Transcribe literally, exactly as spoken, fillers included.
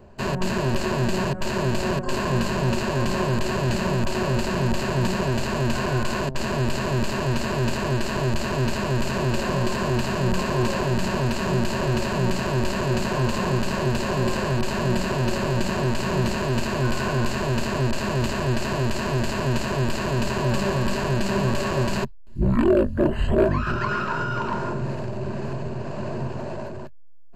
We are the sun.